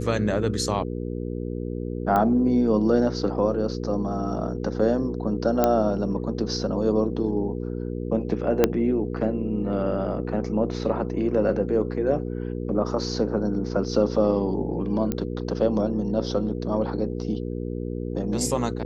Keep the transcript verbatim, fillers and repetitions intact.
فن ادبي صعب. يا عمي والله نفس الحوار يا اسطى، ما انت فاهم، كنت انا لما كنت في الثانويه برضو كنت في ادبي، وكان آه، كانت المواد الصراحه تقيله الادبيه وكده، بالاخص كان الفلسفه والمنطق انت فاهم، وعلم النفس وعلم الاجتماع والحاجات دي، يا فاهمني. اسطى انا